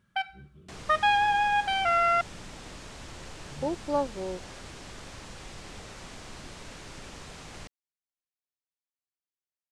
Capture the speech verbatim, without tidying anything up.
Поплавок.